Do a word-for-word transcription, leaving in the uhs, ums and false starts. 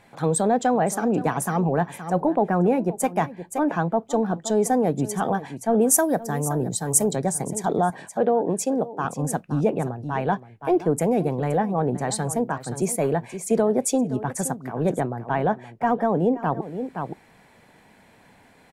騰訊咧將會喺三月廿三號咧就公布舊年嘅業績嘅。按彭博綜合最新嘅預測啦，舊年收入就係按年上升咗一成七啦，去到五千六百五十二億人民幣啦。經調整嘅盈利咧，按年就係上升百分之四啦，至到一千二百七十九億人民幣啦，較舊年舊年舊。